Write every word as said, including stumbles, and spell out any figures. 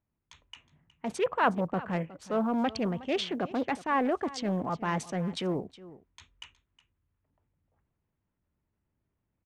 Atiku Abubakar, tsohon mataimakin shugaban ƙasa a lokacin Obasanjo.